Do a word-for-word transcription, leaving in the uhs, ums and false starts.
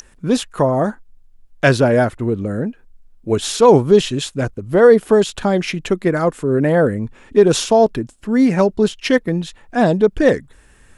This car, as I afterward learned, was so vicious that the very first time she took it out for an airing, it assaulted three helpless chickens and a pig.